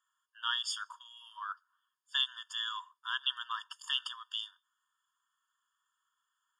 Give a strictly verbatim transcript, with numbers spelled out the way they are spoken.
nice or cool or thing to do. I didn't even like think it would be